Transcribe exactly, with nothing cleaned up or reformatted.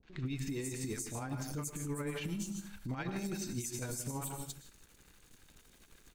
V C A C appliance configuration. My name is Yves Hansford.